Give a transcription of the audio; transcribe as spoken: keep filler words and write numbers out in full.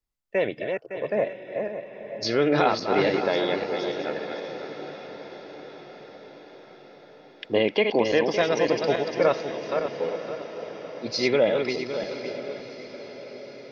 で、みたいなところで、自分が無理やり代役をさせられる。で、結構生徒さんがそのトップクラスのさ、いちじぐらいのビジぐらいの